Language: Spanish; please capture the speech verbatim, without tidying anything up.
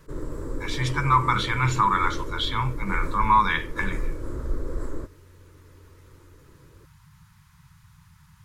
Existen dos versiones sobre la sucesión en el trono de Elide.